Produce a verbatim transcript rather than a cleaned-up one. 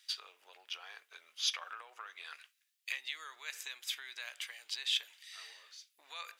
of Little Giant and started over again. And you were with them through that transition. I was. What